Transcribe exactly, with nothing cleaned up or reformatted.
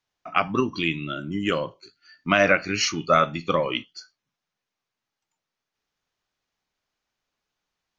a Brooklyn, New York, ma era cresciuta a Detroit.